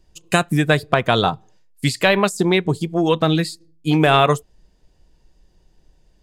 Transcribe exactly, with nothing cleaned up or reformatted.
κάτι δεν τα έχει πάει καλά. Φυσικά είμαστε σε μια εποχή που όταν λες είμαι άρρωστο,